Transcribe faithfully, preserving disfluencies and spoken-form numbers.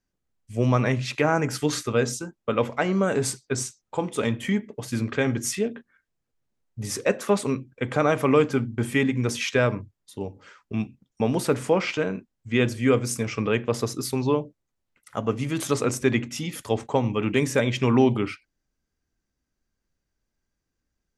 wo man eigentlich gar nichts wusste, weißt du? Weil auf einmal ist, es kommt so ein Typ aus diesem kleinen Bezirk, dieses Etwas, und er kann einfach Leute befehligen, dass sie sterben. So. Und man muss halt vorstellen, wir als Viewer wissen ja schon direkt, was das ist und so. Aber wie willst du das als Detektiv drauf kommen? Weil du denkst ja eigentlich nur logisch.